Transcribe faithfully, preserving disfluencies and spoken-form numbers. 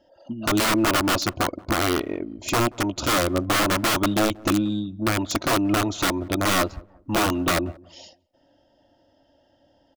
Han lämnade dem alltså på, på fjorton och tre, men banan var väl lite någon sekund långsam den här måndagen.